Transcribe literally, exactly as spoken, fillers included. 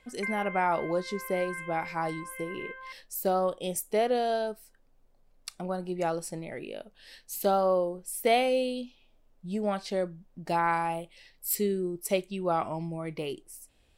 It's not about what you say, it's about how you say it. So instead of, I'm going to give y'all a scenario. So say you want your guy to take you out on more dates.